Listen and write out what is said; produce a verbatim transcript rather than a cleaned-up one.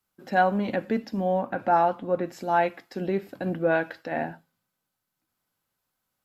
tell me a bit more about what it's like to live and work there.